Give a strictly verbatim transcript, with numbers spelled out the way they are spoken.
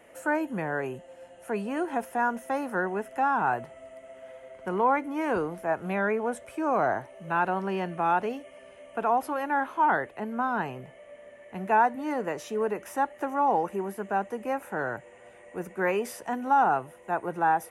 afraid, Mary, for you have found favor with God." The Lord knew that Mary was pure, not only in body, but also in her heart and mind. And God knew that she would accept the role he was about to give her, with grace and love that would last